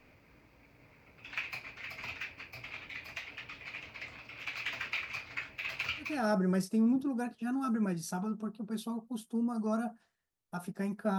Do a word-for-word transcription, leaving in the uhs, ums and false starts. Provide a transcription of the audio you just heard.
Até abre, mas tem muito lugar que já não abre mais de sábado, porque o pessoal costuma agora a ficar em casa.